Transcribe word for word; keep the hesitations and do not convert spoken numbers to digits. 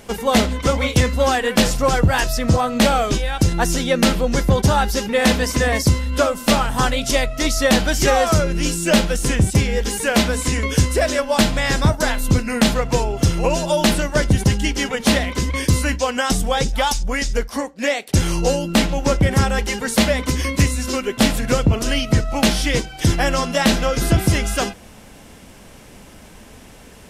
flow, but we employ to destroy raps in one go. I see you moving with all types of nervousness. Don't front, honey, check these services. Yo, these services here to service you. Tell you what, man, my rap's maneuverable. All alterations to keep you in check. Sleep on us, wake up with the crook neck. All people working hard, I give respect. This is for the kids who don't believe your bullshit. And on that note, some sing some